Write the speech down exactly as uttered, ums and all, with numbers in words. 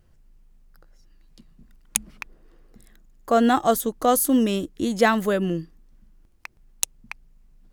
Kɔnɔ ɔsʋ kɔsʋmɛ ɩdzavuɛmʋ.